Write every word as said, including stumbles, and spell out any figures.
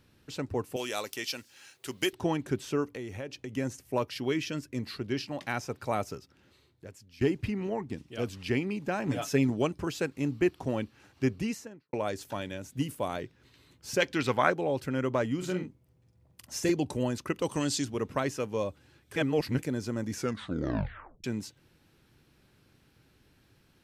percent portfolio allocation to Bitcoin could serve a hedge against fluctuations in traditional asset classes. That's J P Morgan. Yep. That's Jamie Dimon yep. saying one percent in Bitcoin. The decentralized finance, DeFi, sector's a viable alternative by using stable coins, cryptocurrencies with a price of a mechanism and decentralized